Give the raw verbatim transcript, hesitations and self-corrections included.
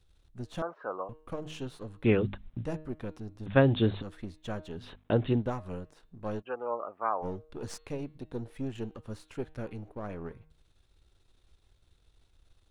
The Chancellor, conscious of guilt, deprecated the vengeance of his judges, and endeavored, by a general avowal, to escape the confusion of a stricter inquiry.